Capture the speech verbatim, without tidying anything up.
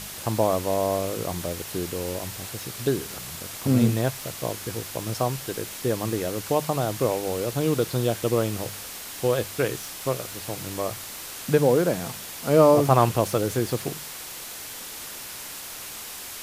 kan bara vara, han behöver tid att anpassa sig till bilen. Han behöver komma mm. in i F F och alltihopa. Men samtidigt, det man lever på att han är bra var ju att han gjorde ett sån jäkla bra inhopp på ett race förra säsongen bara. Det var ju det, ja. Jag... Att han anpassade sig så fort.